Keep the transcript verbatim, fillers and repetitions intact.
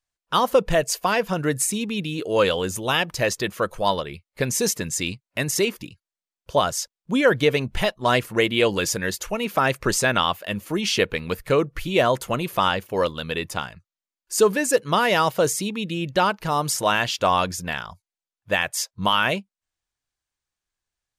AlphaPet's five hundred C B D oil is lab-tested for quality, consistency, and safety. Plus, we are giving Pet Life Radio listeners twenty-five percent off and free shipping with code P L twenty-five for a limited time. So visit my alpha c b d dot com slash dogs now. That's my